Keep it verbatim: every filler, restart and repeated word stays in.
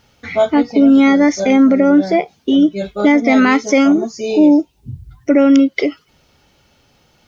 acuñadas en bronce y las demás en Cuproníquel.